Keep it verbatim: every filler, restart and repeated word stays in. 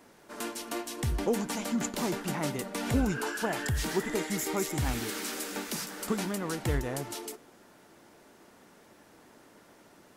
Oh, look at that huge pipe behind it. Holy crap. Look at that huge pipe behind it. Put your minute right there, Dad.